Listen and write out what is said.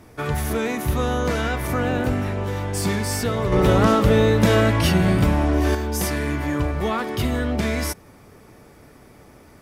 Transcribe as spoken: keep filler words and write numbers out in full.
Faithful a friend to so loving a king.